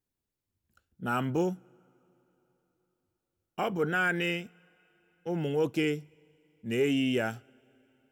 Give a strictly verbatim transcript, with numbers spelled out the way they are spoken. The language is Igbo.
Na mbụ, ọ bụ naanị ụmụ nwoke na-eyi ya.